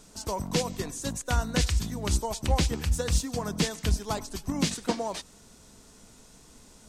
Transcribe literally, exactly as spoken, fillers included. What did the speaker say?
Start corking, sits down next to you and starts talking. Says she wanna dance cause she likes the groove, so come on.